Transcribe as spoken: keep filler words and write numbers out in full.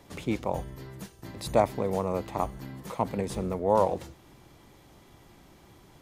people. It's definitely one of the top companies in the world.